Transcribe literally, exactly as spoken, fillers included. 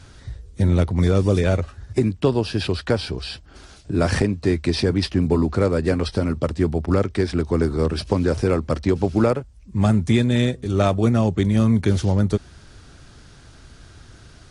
en la Comunidad Balear. En todos esos casos, la gente que se ha visto involucrada ya no está en el Partido Popular, que es lo que le corresponde hacer al Partido Popular. Mantiene la buena opinión que en su momento...